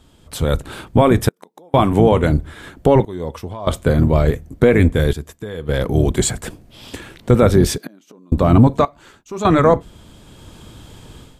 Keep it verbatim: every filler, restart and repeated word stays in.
Valitsetko kovan vuoden polkujuoksuhaasteen vai perinteiset T V-uutiset? Tätä siis sunnuntaina, mutta Susanne Ropp